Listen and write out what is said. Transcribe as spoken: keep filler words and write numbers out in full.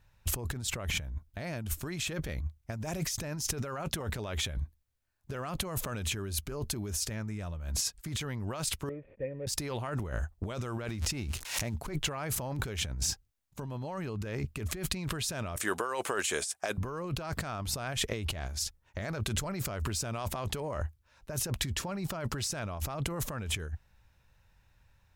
full construction, and free shipping, and that extends to their outdoor collection. Their outdoor furniture is built to withstand the elements, featuring rust-proof stainless steel hardware, weather-ready teak, and quick-dry foam cushions. For Memorial Day, get fifteen percent off your Burrow purchase at burrow.com slash ACAST and up to twenty-five percent off outdoor. That's up to twenty-five percent off outdoor furniture